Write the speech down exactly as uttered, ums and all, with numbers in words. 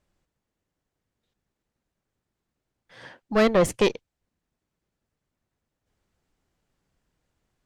Bueno, es que